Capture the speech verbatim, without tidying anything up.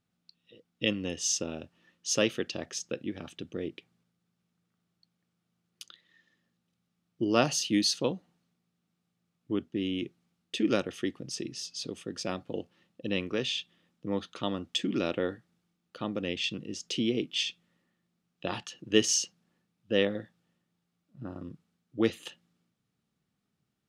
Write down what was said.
in this uh, ciphertext that you have to break. Less useful would be two-letter frequencies. So for example, in English, the most common two-letter combination is T H. That, this, there, um, with.